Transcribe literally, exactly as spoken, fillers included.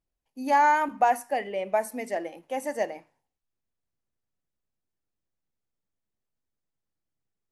या बस कर लें, बस में चलें, कैसे चलें?